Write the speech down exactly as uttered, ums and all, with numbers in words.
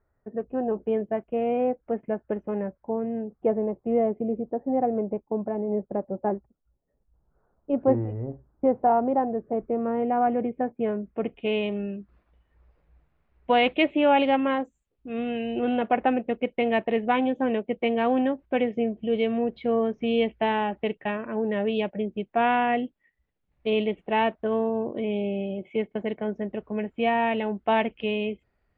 Es lo que uno piensa que pues las personas con, que hacen actividades ilícitas generalmente compran en estratos altos. Y pues sí, Sí, sí estaba mirando ese tema de la valorización porque mm, puede que sí valga más mm, un apartamento que tenga tres baños a uno que tenga uno, pero eso influye mucho si está cerca a una vía principal, el estrato, eh, si está cerca a un centro comercial, a un parque.